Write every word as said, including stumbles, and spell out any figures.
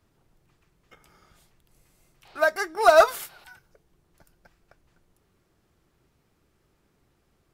Like a glove.